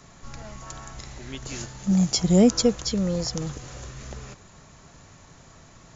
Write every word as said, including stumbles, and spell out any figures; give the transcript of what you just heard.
Не теряйте оптимизма.